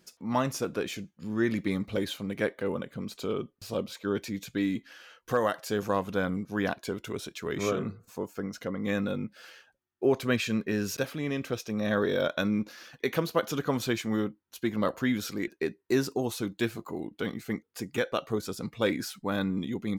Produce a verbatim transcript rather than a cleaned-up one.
mindset that should really be in place from the get-go when it comes to cybersecurity, to be proactive rather than reactive to a situation right. for things coming in. And automation is definitely an interesting area. And it comes back to the conversation we were speaking about previously. It is also difficult, don't you think, to get that process in place when you're being